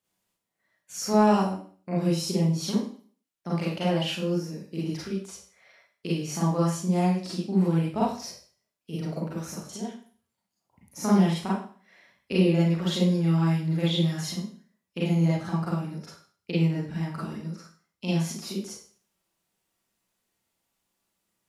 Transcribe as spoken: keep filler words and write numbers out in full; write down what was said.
Soit on réussit la mission, dans quel cas la chose est détruite et ça envoie un signal qui ouvre les portes et donc on peut ressortir. Soit on n'y arrive pas et l'année prochaine il y aura une nouvelle génération et l'année d'après encore une autre et l'année d'après encore une autre et ainsi de suite.